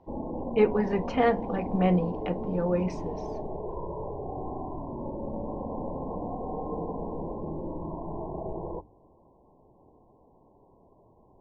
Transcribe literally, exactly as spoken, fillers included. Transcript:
It was a tent like many at the oasis.